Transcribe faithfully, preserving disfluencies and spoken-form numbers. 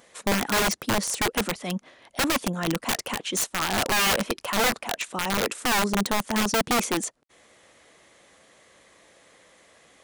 My eyes pierce through everything. Everything I look at catches fire, or if it cannot catch fire, it falls into a thousand pieces.